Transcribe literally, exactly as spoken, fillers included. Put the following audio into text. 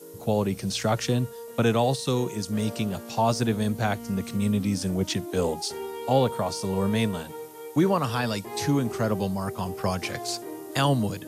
quality construction, but it also is making a positive impact in the communities in which it builds, all across the Lower Mainland. We want to highlight two incredible Marcom projects, Elmwood,